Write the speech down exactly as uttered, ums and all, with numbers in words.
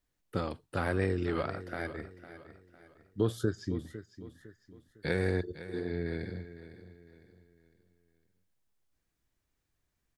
طب تعالى لي بقى، تعالى لي. بص يا سيدي. آه آه